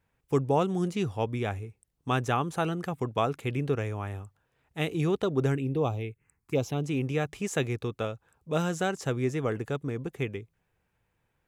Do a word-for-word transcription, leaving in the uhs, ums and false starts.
Football मुंहिंजी hobby आहे। मां जाम सालनि खां फुटबॉल खेॾींदो रहियो आहियां ऐं इहो त ॿुधण ईंदो आहे कि असांजी इंडिया थी सघे थो त ॿ हज़ार छवीह जे वर्ल्ड कप में बि खेॾे।